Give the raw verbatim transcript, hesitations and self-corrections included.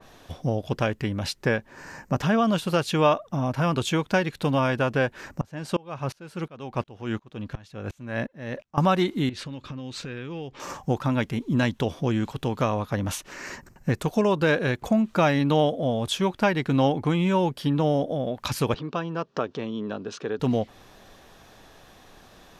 答えていまして、まあ、台湾の人たちは台湾と中国大陸との間で、まあ、戦争が発生するかどうかということに関してはですね、えー、あまりその可能性を考えていないということが分かります。ところで今回の中国大陸の軍用機の活動が頻繁になった原因なんですけれども、